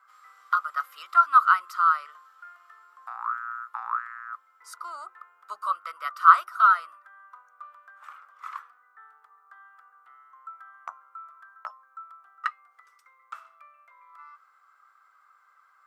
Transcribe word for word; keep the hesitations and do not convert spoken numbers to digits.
Aber da fehlt doch noch ein Teil. Scoop, wo kommt denn der Teig rein?